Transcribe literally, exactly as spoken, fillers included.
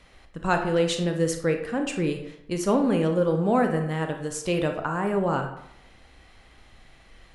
The population of this great country is only a little more than that of the state of Iowa.